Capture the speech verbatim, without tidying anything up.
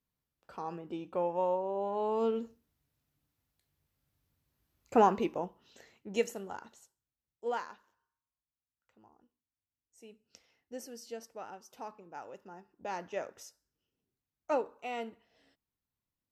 Comedy gold. Come on, people. Give some laughs. Laugh. Come on. See, this was just what I was talking about with my bad jokes. Oh, and